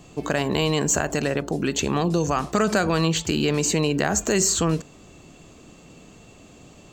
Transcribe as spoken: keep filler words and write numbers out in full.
ucraineni în satele Republicii Moldova. Protagoniștii emisiunii de astăzi sunt